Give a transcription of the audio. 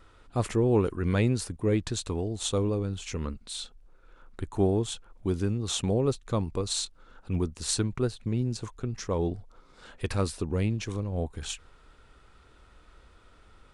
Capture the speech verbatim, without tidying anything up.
After all, it remains the greatest of all solo instruments, because within the smallest compass and with the simplest means of control, it has the range of an orchestra.